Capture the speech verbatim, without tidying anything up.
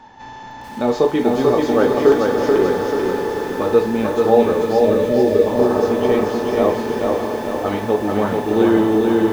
Now some people do have to write church, but it doesn't mean it's Waldo. He changed his house. I mean, he'll be wearing blue.